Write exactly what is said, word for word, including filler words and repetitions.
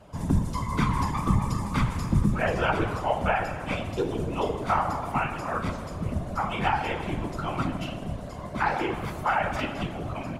That's not the call back. Ain't doing no problem finding her. I mean, I had people coming to me. I had five, ten people coming to me.